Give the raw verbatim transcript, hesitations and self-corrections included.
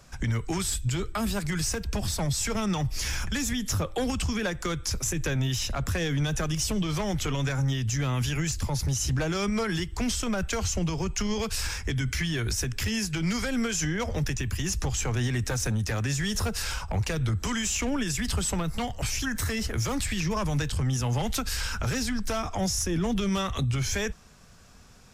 Une hausse de un virgule sept pour cent sur un an. Les huîtres ont retrouvé la cote cette année. Après une interdiction de vente l'an dernier due à un virus transmissible à l'homme, les consommateurs sont de retour. Et depuis cette crise, de nouvelles mesures ont été prises pour surveiller l'état sanitaire des huîtres. En cas de pollution, les huîtres sont maintenant filtrées vingt-huit jours avant d'être mises en vente. Résultat, en ces lendemains de fête,